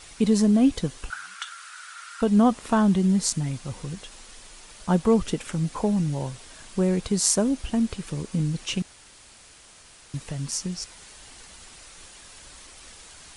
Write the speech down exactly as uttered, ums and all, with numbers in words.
It is a native plant, but not found in this neighbourhood. I brought it from Cornwall, where it is so plentiful in the chicken fences.